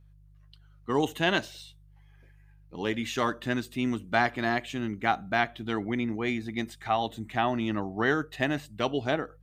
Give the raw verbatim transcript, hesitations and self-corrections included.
Girls tennis. The Lady Shark tennis team was back in action and got back to their winning ways against Colleton County in a rare tennis doubleheader.